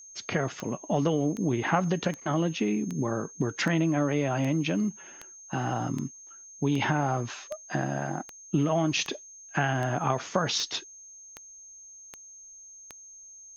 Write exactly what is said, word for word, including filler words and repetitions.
careful. Although we have the technology, we're we're training our A I engine. Um, we have uh, launched uh, our first